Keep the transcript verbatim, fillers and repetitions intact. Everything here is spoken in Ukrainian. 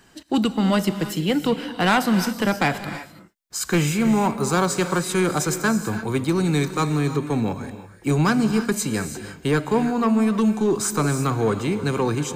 у допомозі пацієнту разом з терапевтом. Скажімо, зараз я працюю асистентом у відділенні невідкладної допомоги. І в мене є пацієнт, якому, на мою думку, стане в нагоді неврологічна